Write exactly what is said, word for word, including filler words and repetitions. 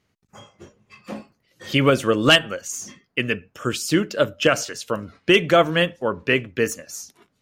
He was relentless in the pursuit of justice from big government or big business.